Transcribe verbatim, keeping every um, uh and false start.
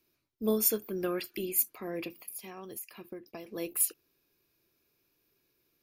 Most of the northeast part of the town is covered by lakes.